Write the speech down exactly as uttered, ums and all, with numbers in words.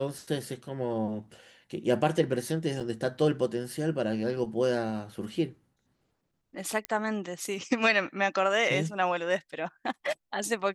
Entonces es como que, y aparte el presente es donde está todo el potencial para que algo pueda surgir, Exactamente, sí. Bueno, me acordé, es ¿sí? una boludez, pero hace